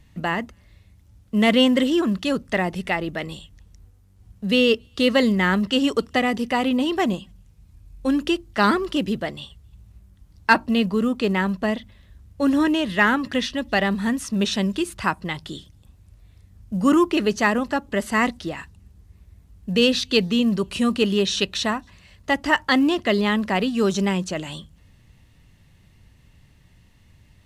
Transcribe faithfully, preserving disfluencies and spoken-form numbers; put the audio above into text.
बाद नरेंद्र ही उनके उत्तराधिकारी बने। वे केवल नाम के ही उत्तराधिकारी नहीं बने, उनके काम के भी बने। अपने गुरु के नाम पर उन्होंने रामकृष्ण परमहंस मिशन की स्थापना की, गुरु के विचारों का प्रसार किया, देश के दीन दुखियों के लिए शिक्षा तथा अन्य कल्याणकारी योजनाएं चलाईं।